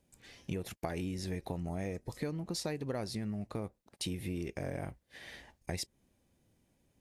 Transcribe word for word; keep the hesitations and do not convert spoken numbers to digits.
em outro país, ver como é. Porque eu nunca saí do Brasil, nunca tive é, a